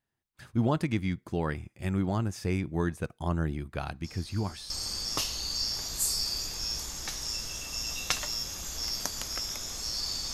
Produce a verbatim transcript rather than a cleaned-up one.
We want to give you glory, and we want to say words that honor you, God, because you are so